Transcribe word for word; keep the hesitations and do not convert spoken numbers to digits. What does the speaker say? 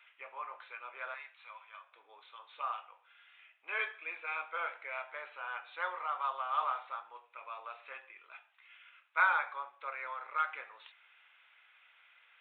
Ja bonuksena vielä itseohjautuvuus on saanut. Nyt lisään pöhköä pesään seuraavalla alasammuttavalla setillä. Pääkonttori on rakennus.